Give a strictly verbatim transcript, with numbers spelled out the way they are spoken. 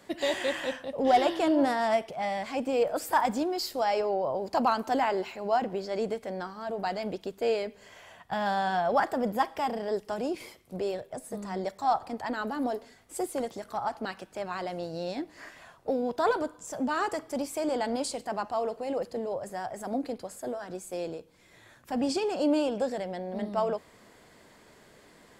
ولكن هيدي قصة قديمة شوي، وطبعا طلع الحوار بجريدة النهار وبعدين بكتاب. أه وقتها بتذكر الطريف بقصة هاللقاء، كنت أنا عم بعمل سلسلة لقاءات مع كتاب عالميين، وطلبت بعثت رسالة للناشر تبع باولو كويلو، قلت له إذا إذا ممكن توصل له هالرسالة، فبيجيني إيميل دغري من من باولو